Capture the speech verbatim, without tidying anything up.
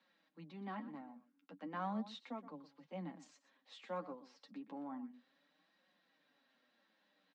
We do not know, but the knowledge struggles within us, struggles to be born.